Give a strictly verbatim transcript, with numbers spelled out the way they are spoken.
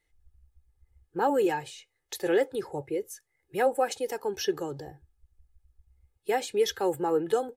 Mały Jaś, czteroletni chłopiec, miał właśnie taką przygodę. Jaś mieszkał w małym domku